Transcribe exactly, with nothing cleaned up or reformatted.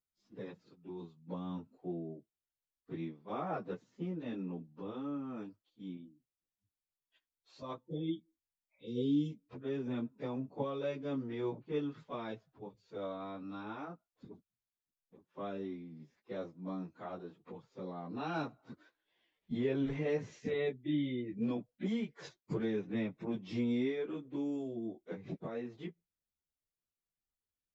acesso dos bancos privados, assim, né? Nubank. Só que aí, por exemplo, tem um colega meu que ele faz porcelanato, faz que as bancadas de porcelanato, e ele recebe no Pix, por exemplo, o dinheiro do. Ele faz de